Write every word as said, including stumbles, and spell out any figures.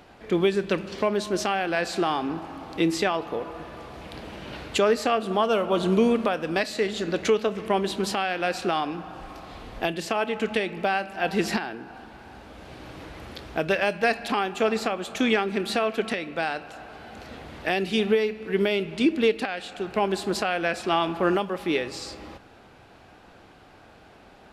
to visit the promised Messiah al-Islam in Sialkot. Chaudhry Sahib's mother was moved by the message and the truth of the promised Messiah al-Islam and decided to take bath at his hand. At, the, at that time, Chaudhry Sahib was too young himself to take bath, and he re remained deeply attached to the promised Messiah al-Islam for a number of years.